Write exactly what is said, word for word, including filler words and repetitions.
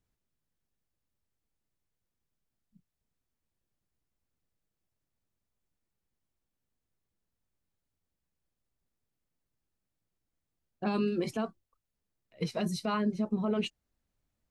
Ähm, ich glaube, ich, also ich war, ich habe in Holland